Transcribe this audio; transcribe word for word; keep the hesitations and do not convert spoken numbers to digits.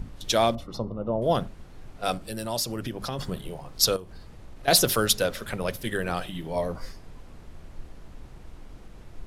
jobs for something I don't want? Um, and then also, what do people compliment you on? So that's the first step for kind of like figuring out who you are.